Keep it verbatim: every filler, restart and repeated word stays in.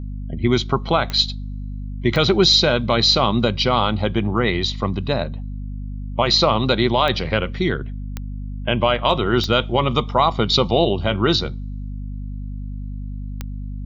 and he was perplexed, because it was said by some that John had been raised from the dead, by some that Elijah had appeared, and by others that one of the prophets of old had risen.